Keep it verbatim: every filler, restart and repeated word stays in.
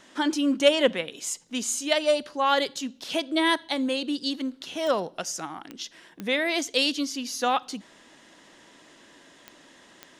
hunting database. The C I A plotted to kidnap and maybe even kill Assange. Various agencies sought to